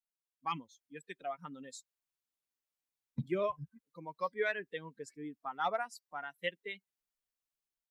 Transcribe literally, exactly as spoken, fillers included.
Vamos, yo estoy trabajando en eso. Yo, como copywriter, tengo que escribir palabras para hacerte